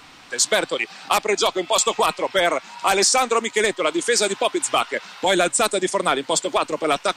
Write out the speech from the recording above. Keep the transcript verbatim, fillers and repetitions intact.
Sbertoli apre il gioco in posto quattro per Alessandro Micheletto, la difesa di Popizbach, poi l'alzata di Fornali in posto quattro per l'attacco